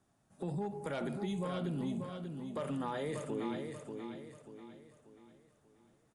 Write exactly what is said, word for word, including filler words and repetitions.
ਉਹ ਪ੍ਰਗਤੀਵਾਦ ਨੂੰ ਪਰਨਾਏ ਹੋਏ